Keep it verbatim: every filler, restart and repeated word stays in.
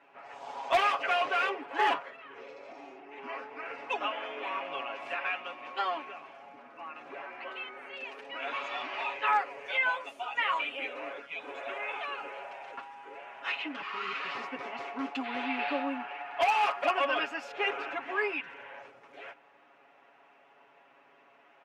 Oh, fell down! Look! Oh, I'm gonna die looking. No! I can't see it! Sir, it'll smell you! I cannot believe this is the best route to where we are going. Oh! One of them has escaped to breed!